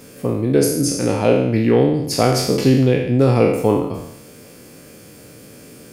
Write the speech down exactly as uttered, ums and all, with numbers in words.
von mindestens einer halben Million Zwangsvertriebene innerhalb von